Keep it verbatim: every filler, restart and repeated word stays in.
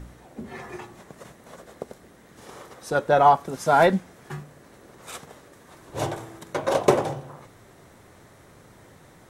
Set that off to the side.